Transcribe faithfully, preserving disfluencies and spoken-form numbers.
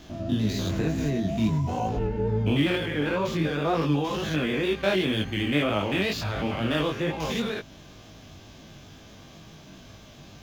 Les del Bimbo. Un día de primeros y delegados nubosos en Ibérica y en el Pirineo aragonés, acompañados de posible